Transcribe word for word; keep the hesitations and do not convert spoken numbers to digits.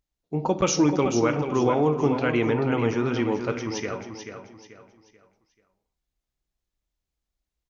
Un cop assolit el govern, promouen contràriament una major desigualtat social.